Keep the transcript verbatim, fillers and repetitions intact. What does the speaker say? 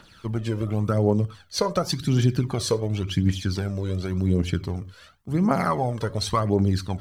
to będzie wyglądało. No, są tacy, którzy się tylko sobą rzeczywiście zajmują, zajmują się tą, mówię, małą, taką słabą miejską